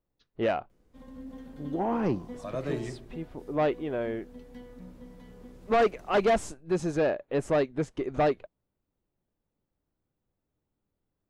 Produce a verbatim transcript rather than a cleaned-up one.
Yeah. Why? Because people, like, you know, like, I guess this is it. It's like this, like.